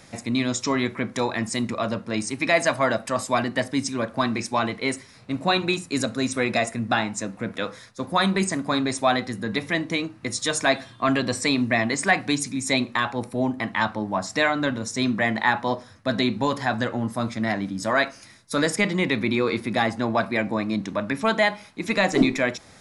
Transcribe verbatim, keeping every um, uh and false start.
guys can, you know, store your crypto and send to other places. If you guys have heard of Trust Wallet, that's basically what Coinbase Wallet is. And Coinbase is a place where you guys can buy and sell crypto. So Coinbase and Coinbase Wallet is the different thing. It's just like under the same brand. It's like basically saying Apple phone and Apple Watch. They're under the same brand Apple, but they both have their own functionalities. All right. So let's get into the video if you guys know what we are going into. But before that, if you guys are new to our channel,